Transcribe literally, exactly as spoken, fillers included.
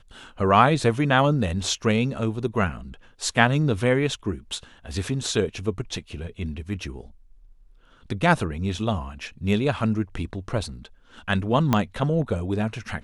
her eyes every now and then straying over the ground, scanning the various groups as if in search of a particular individual. The gathering is large, nearly a hundred people present, and one might come or go without attracting